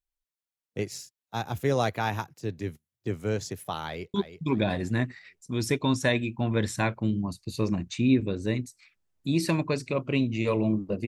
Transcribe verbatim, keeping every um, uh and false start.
It's I, I feel like I had to div diversify. Todos I, os I lugares, né? Se você consegue conversar com as pessoas nativas antes, isso é uma coisa que eu aprendi ao longo da vida.